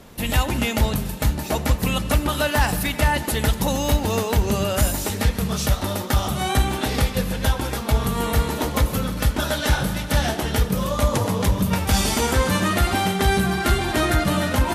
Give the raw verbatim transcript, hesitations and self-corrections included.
تناولني موت حبك في القلب مغلاه في ذات القوة سيدك ما شاء الله عيد تناول موت حبك في القلب مغلاه في ذات القوة